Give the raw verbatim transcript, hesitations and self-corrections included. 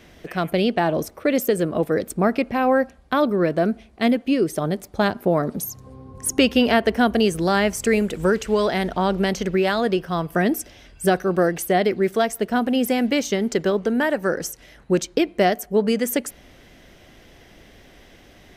The company battles criticism over its market power, algorithm, and abuse on its platforms. Speaking at the company's live-streamed virtual and augmented reality conference, Zuckerberg said it reflects the company's ambition to build the metaverse, which it bets will be the success.